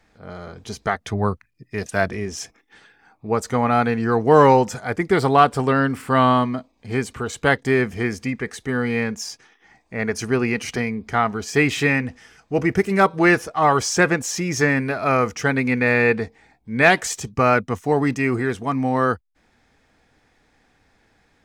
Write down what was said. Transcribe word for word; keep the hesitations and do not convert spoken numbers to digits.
uh, just back to work, if that is what's going on in your world. I think there's a lot to learn from his perspective, his deep experience, and it's a really interesting conversation. We'll be picking up with our seventh season of Trending in Ed next, but before we do, here's one more